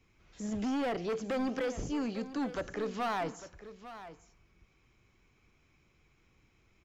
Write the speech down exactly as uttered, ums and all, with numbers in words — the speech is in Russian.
Сбер, я тебя не просил YouTube открывать.